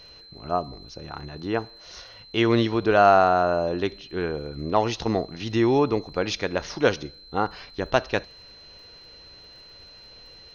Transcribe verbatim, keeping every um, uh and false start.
Voilà, bon, ça y a rien à dire. Et au niveau de la euh, l'enregistrement vidéo, donc on peut aller jusqu'à de la Full H D. Hein. Il n'y a pas de quatre.